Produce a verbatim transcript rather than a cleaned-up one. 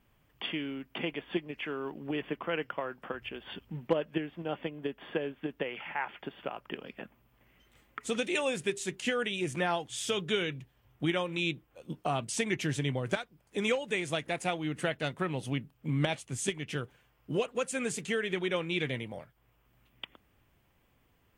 to take a signature with a credit card purchase, but there's nothing that says that they have to stop doing it. So the deal is that security is now so good, we don't need uh, signatures anymore. That in the old days, like that's how we would track down criminals. We'd match the signature. What What's in the security that we don't need it anymore?